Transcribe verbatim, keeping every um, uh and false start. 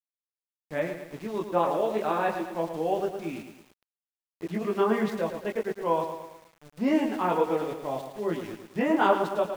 Okay? If you will dot all the I's and cross all the T's, if you will deny yourself and take up your cross, then I will go to the cross for you. Then I will suffer